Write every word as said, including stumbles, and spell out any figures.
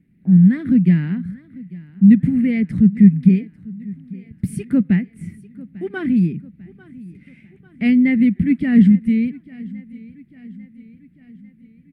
en un regard, ne pouvait être que gaie, psychopathe ou mariée. Elle n'avait plus qu'à ajouter